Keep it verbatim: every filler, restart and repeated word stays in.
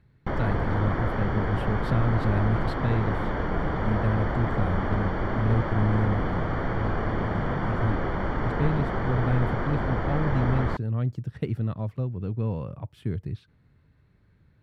tijd en dan nog even een soort samen zijn met de spelers die daar naartoe gaan en op een leuke manier. De spelers worden bijna verplicht om al die mensen een handje te geven na afloop, wat ook wel absurd is.